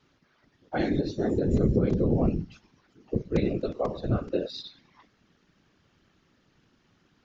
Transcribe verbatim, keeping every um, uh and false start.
I understand that you're going to want to bring the coxswain on this.